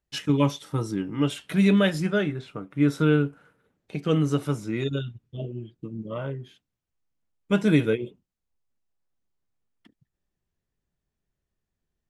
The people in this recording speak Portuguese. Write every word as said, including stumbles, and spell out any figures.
que eu gosto de fazer, mas queria mais ideias, pá. Queria saber o que é que tu andas a fazer, e tudo mais. Para ter ideias.